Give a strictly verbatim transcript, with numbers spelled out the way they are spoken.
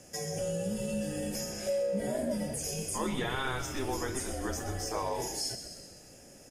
Oh yes, they've already expressed themselves.